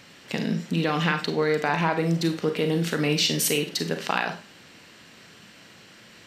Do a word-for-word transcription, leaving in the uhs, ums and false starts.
and you don't have to worry about having duplicate information saved to the file.